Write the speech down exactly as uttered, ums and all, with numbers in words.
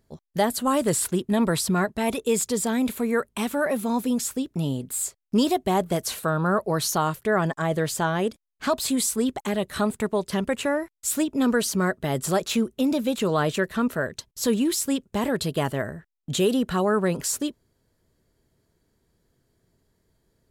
That's why the Sleep Number Smart Bed is designed for your ever-evolving sleep needs. Need a bed that's firmer or softer on either side? Helps you sleep at a comfortable temperature? Sleep Number Smart Beds let you individualize your comfort, so you sleep better together. J D Power ranks Sleep